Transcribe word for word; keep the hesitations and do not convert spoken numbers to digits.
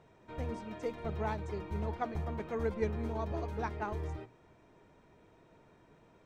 things we take for granted. You know, coming from the Caribbean, we know about blackouts.